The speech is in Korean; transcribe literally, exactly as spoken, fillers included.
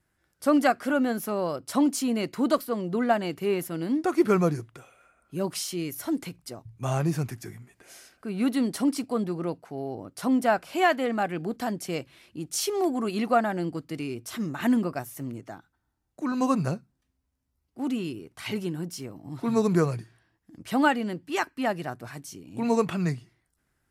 정작 그러면서 정치인의 도덕성 논란에 대해서는 딱히 별말이 없다. 역시 선택적. 많이 선택적입니다. 그 요즘 정치권도 그렇고 정작 해야 될 말을 못한 채 이 침묵으로 일관하는 곳들이 참 많은 것 같습니다. 꿀 먹었나? 꿀이 달긴 하지요. 꿀 먹은 병아리. 병아리는 삐약삐약이라도 하지. 꿀 먹은 판내기.